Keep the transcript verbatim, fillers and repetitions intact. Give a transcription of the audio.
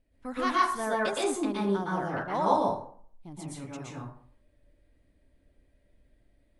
Perhaps, Perhaps there, there isn't, isn't any other at all, answered Jojo.